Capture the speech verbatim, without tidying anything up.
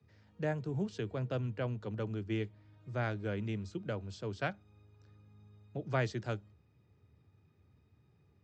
đang thu hút sự quan tâm trong cộng đồng người Việt và gợi niềm xúc động sâu sắc. Một vài sự thật.